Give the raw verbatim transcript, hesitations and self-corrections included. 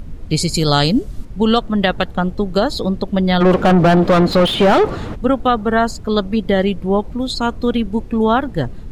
Di sisi lain, Bulog mendapatkan tugas untuk menyalurkan bantuan sosial berupa beras ke lebih dari dua puluh satu ribu keluarga